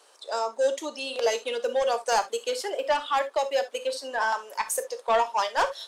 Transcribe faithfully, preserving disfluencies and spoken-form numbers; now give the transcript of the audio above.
uh, go to the like you know the mode of the application. এটা hard copy application um, accepted করা হয় না,